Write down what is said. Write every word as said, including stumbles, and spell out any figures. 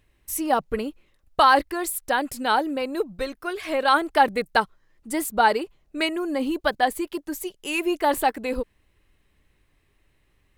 ਤੁਸੀਂ ਆਪਣੇ Parker stunt ਨਾਲ ਮੈਨੂੰ ਬਿਲਕੁਲ ਹੈਰਾਨ ਕਰ ਦਿੱਤਾ ਜਿਸ ਬਾਰੇ ਮੈਨੂੰ ਨਹੀਂ ਪਤਾ ਸੀ ਕੀ ਤੁਸੀਂ ਇਹ ਵੀ ਕਰ ਸਕਦੇ ਹੋ।